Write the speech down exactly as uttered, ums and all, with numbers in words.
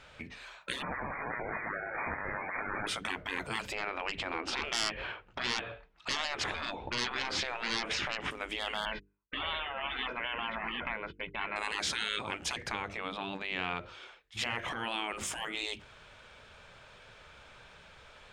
So got back at the end of the weekend on Sunday, but I think it's cool. We got to see a live stream from the V M A. The V M As are happening this weekend, and then I saw on TikTok it was all the uh, Jack Harlow and Fergie